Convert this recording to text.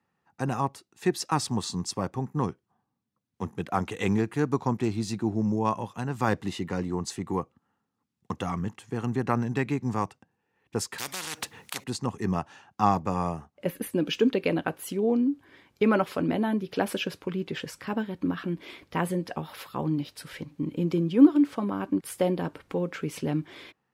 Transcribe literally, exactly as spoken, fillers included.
Eine Art Phipps Asmussen zwei Punkt null. Und mit Anke Engelke bekommt der hiesige Humor auch eine weibliche Galionsfigur. Und damit wären wir dann in der Gegenwart. Das Kabarett gibt es noch immer, aber... Es ist eine bestimmte Generation, immer noch von Männern, die klassisches politisches Kabarett machen. Da sind auch Frauen nicht zu finden. In den jüngeren Formaten, Stand-up, Poetry Slam.